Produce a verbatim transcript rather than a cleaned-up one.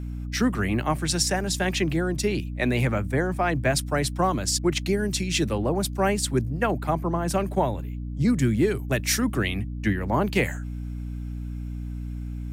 TruGreen offers a satisfaction guarantee, and they have a verified best price promise, which guarantees you the lowest price with no compromise on quality. You do you. Let TruGreen do your lawn care.